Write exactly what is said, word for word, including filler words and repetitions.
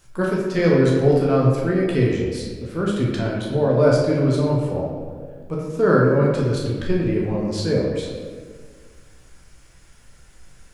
Griffith Taylor's bolted on three occasions, the first two times more or less due to his own fault, but the third owing to the stupidity of one of the sailors.